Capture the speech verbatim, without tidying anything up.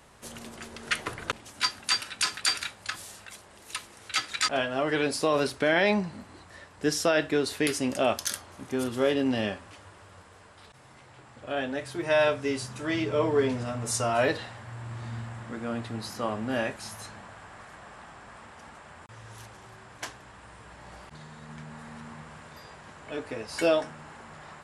Alright, now we're going to install this bearing. This side goes facing up. It goes right in there. Alright, next we have these three O-rings on the side. We're going to install next. Okay, so